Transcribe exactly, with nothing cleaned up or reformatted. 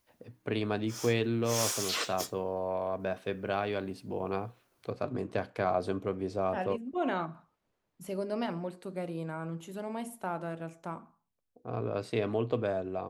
E prima di quello sono stato, vabbè, a febbraio a Lisbona, totalmente a caso, Eh, improvvisato. Lisbona, secondo me, è molto carina, non ci sono mai stata in realtà. Allora, sì, è molto bella.